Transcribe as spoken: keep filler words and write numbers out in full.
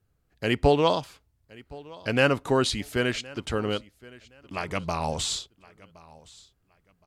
And he pulled it off. And he pulled it off. And then, of course, he finished the tournament like a boss.